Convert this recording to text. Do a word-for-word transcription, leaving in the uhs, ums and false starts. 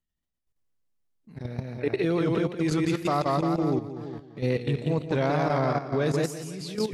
É, eu, eu, eu preciso de fato é, encontrar o exercício